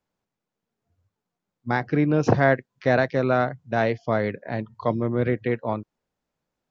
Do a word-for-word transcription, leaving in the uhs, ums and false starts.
Macrinus had Caracalla deified and commemorated on